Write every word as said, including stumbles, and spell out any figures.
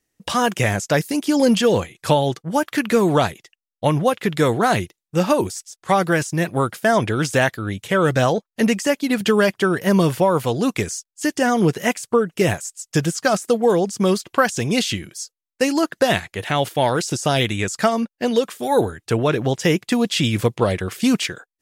podcast I think you'll enjoy called What Could Go Right? On What Could Go Right, the hosts, Progress Network founder Zachary Karabell and executive director Emma Varva-Lucas, sit down with expert guests to discuss the world's most pressing issues. They look back at how far society has come and look forward to what it will take to achieve a brighter future.